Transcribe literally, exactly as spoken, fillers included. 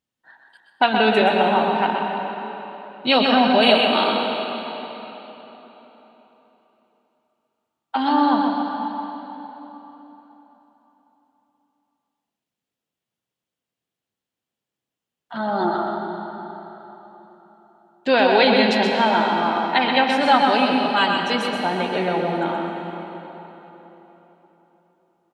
他们都觉得很好看。你有看过火影吗？啊，嗯，对，我已经全看完了。哎，要说到火影的话，你最喜欢哪个人物呢？